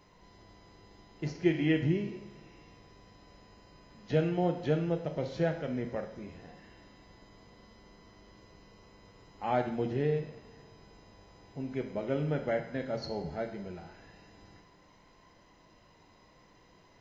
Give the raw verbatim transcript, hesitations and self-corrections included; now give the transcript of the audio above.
इसके लिए भी जन्मों जन्म तपस्या करनी पड़ती है। आज मुझे उनके बगल में बैठने का सौभाग्य मिला है।